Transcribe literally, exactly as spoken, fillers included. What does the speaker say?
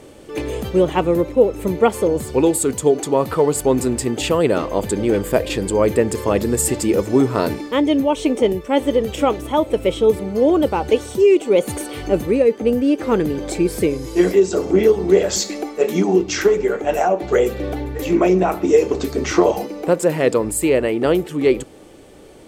We'll have a report from Brussels. We'll also talk to our correspondent in China after new infections were identified in the city of Wuhan. And in Washington, President Trump's health officials warn about the huge risks of reopening the economy too soon. There is a real risk that you will trigger an outbreak that you may not be able to control. That's ahead on C N A nine thirty-eight.